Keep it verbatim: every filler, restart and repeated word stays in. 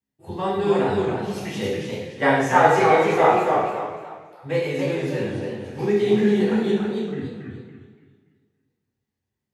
Kullandığı öğren. Hiçbir şey. Bir şey. Yani sadece etikaf ve ezber üzerinde. Buradaki ilk